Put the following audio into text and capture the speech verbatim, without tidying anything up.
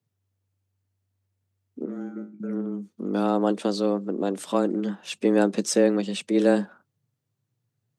Hm, ja, manchmal so mit meinen Freunden spielen wir am P C irgendwelche Spiele.